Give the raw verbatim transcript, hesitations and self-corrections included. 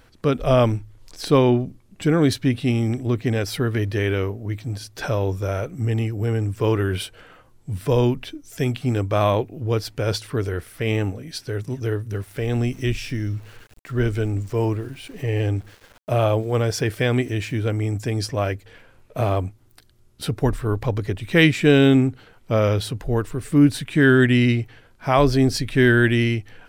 But um, so generally speaking, looking at survey data, we can tell that many women voters vote thinking about what's best for their families. They're they're, they're family issue driven voters. And uh, when I say family issues, I mean things like um, support for public education, uh, support for food security, housing security,